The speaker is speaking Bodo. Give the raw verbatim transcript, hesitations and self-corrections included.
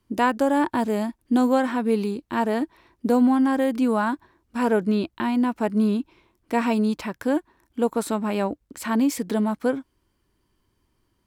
दादरा आरो नगर हावेली आरो दमन आरो दीउआ भारतनि आयेन आफादनि गाहायनि थाखो लकसभायाव सानै सोद्रोमाफोर।